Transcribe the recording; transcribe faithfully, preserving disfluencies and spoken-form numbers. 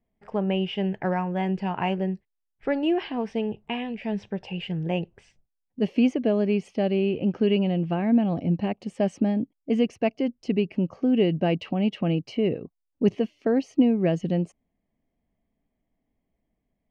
reclamation around Lantau Island for new housing and transportation links. The feasibility study, including an environmental impact assessment, is expected to be concluded by twenty twenty-two, with the first new residents